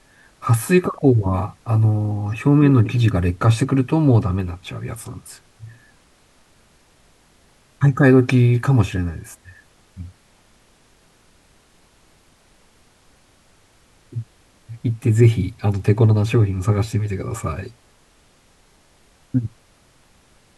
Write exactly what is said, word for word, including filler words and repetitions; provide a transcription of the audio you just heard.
撥水加工は、あの、表面の生地が劣化してくるともうダメになっちゃうやつなんですよ。買い替え時かもしれないですね。うん、行ってぜひ、あの、手頃な商品を探してみてください。うん